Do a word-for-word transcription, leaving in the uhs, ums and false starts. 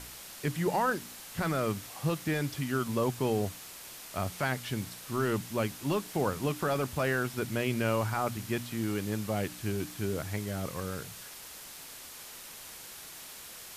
if you aren't kind of hooked into your local uh, factions group, like look for it. Look for other players that may know how to get you an invite to, to hang out or